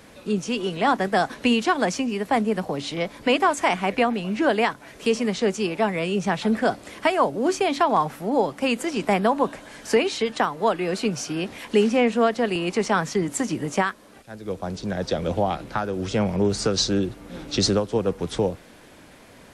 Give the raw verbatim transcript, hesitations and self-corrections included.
以及饮料等等，比照了星级的饭店的伙食，每一道菜还标明热量，贴心的设计让人印象深刻。还有无线上网服务，可以自己带 notebook， 随时掌握旅游讯息。林先生说，这里就像是自己的家。看这个环境来讲的话，它的无线网络设施其实都做得不错。